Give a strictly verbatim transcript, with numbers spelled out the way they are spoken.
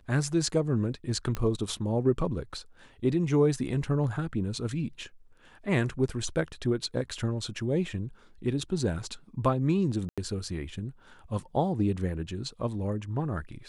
As this government is composed of small republics, it enjoys the internal happiness of each, and with respect to its external situation, it is possessed, by means of the association, of all the advantages of large monarchies.